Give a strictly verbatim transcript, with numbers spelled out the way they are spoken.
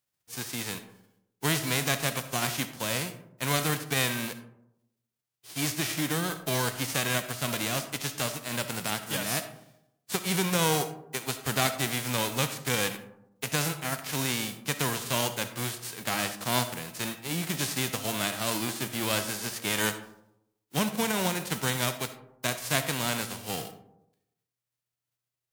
this season where he's made that type of flashy play, and whether it's been he's the shooter or he set it up for somebody else, it just doesn't end up in the back of yes. the net. So even though it was productive, even though it looks good, it doesn't actually get the result that boosts a guy's confidence. And you could just see it the whole night, how elusive he was as a skater. One point I wanted to bring up with that second line as a whole.